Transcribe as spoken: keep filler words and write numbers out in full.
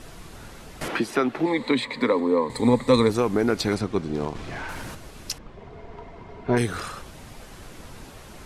비싼 폭립도 시키더라고요. 돈 없다 그래서 맨날 제가 샀거든요. 아이고.